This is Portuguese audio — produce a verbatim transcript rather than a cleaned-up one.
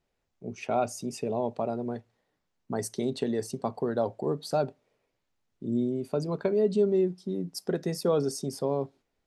um chá assim, sei lá, uma parada mais, mais quente ali assim pra acordar o corpo, sabe? E fazer uma caminhadinha meio que despretensiosa assim, só